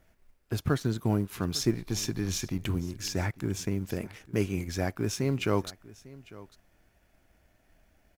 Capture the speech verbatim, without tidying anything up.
This person is going from city to city to city doing exactly the same thing, making exactly the same jokes.